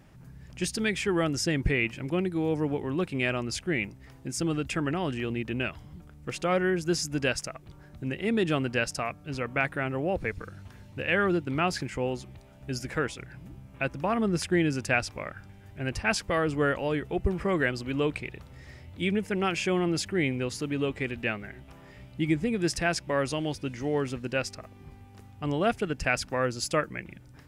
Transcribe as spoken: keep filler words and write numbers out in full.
Just to make sure we're on the same page, I'm going to go over what we're looking at on the screen and some of the terminology you'll need to know. For starters, this is the desktop, and the image on the desktop is our background or wallpaper. The arrow that the mouse controls is the cursor. At the bottom of the screen is a taskbar, and the taskbar is where all your open programs will be located. Even if they're not shown on the screen, they'll still be located down there. You can think of this taskbar as almost the drawers of the desktop. On the left of the taskbar is the Start menu.